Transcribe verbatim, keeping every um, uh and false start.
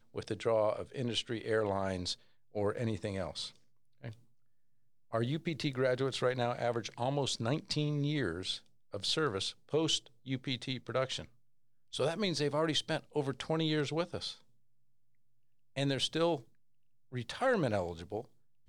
with the draw of industry, airlines, or anything else. Okay? Our U P T graduates right now average almost nineteen years of service post-U P T production. So that means they've already spent over twenty years with us. And they're still retirement eligible